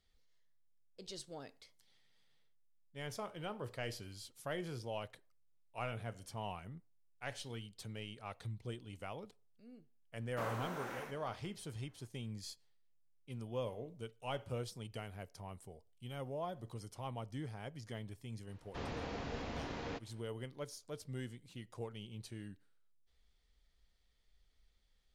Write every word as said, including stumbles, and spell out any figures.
It just won't. Now, in, some, in a number of cases, phrases like, I don't have the time, actually, to me, are completely valid. Mm. And there are a number, of, there are heaps of heaps of things in the world that I personally don't have time for. You know why? Because the time I do have is going to things that are important to me. Which is where we're going to, let's, let's move here, Courtney, into